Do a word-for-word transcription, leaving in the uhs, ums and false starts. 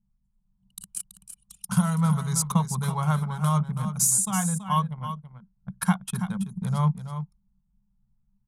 I remember this couple, they were having an argument, a silent argument. I captured them, you know?